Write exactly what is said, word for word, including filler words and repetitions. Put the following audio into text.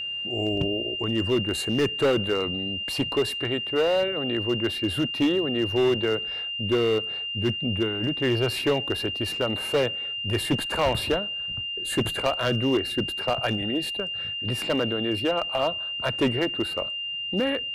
au, au niveau de ses méthodes euh, psychospirituelles, au niveau de ses outils, au niveau de, de, de, de l'utilisation que cet islam fait des substrats anciens, substrats hindous et substrats animistes. L'islam indonésien a intégré tout ça. Mais